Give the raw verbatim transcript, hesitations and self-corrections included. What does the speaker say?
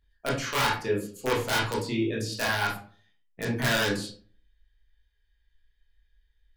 attractive for faculty and staff and parents